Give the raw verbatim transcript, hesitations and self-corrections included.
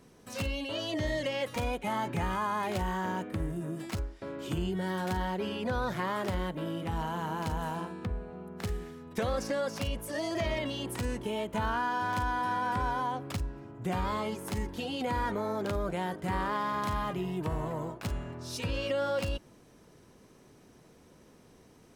血に濡れて輝くひまわりの花びら、図書室で見つけた大好きな物語を白い